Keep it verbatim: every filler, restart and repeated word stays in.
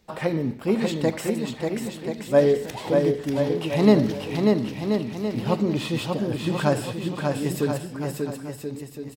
keinen Predigtext, weil, weil die kennen, kennen, kennen, die Hirtengeschichte, Lukas, Lukas, ist uns, ist uns, ist uns, ist uns.